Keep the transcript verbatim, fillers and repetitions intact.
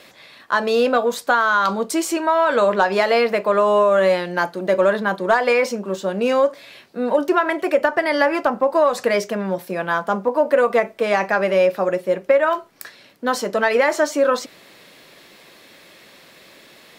A mí me gusta muchísimo los labiales de, color, eh, de colores naturales, incluso nude. Últimamente que tapen el labio tampoco os creéis que me emociona, tampoco creo que, que acabe de favorecer, pero no sé, tonalidades así rositas.